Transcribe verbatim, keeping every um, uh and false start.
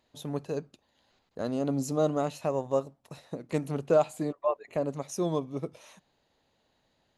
متعب. يعني أنا من زمان ما عشت هذا الضغط. كنت مرتاح، سنين الماضية كانت محسومة